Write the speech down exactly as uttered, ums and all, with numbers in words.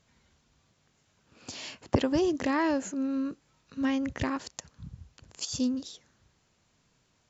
впервые играю в minecraft в синий